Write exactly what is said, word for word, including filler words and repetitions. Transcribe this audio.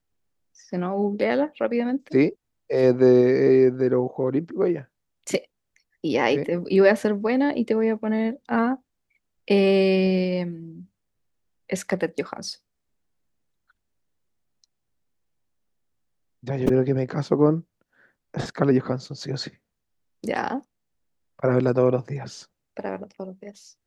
Si no, googleala rápidamente. Sí, es de, eh, de los Juegos Olímpicos ya. Sí. Y ahí Sí. te, y voy a ser buena y te voy a poner a eh, Scarlett Johansson. Ya, yo creo que me caso con Scarlett Johansson, sí o sí, Ya, para verla todos los días. para verlo todos los días.